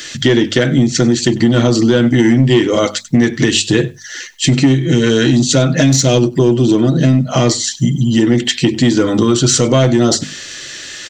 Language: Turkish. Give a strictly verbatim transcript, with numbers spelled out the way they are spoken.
gereken, insanı işte güne hazırlayan bir öğün değil. O artık netleşti. Çünkü e, insan en sağlıklı olduğu zaman, en az yemek tükettiği zaman. Dolayısıyla sabahleyin aslında